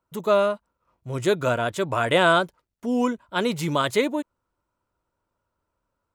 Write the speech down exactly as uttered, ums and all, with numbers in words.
तुका? म्हज्या घराच्या भाड्यांत पूल आनी जिमाचेय पै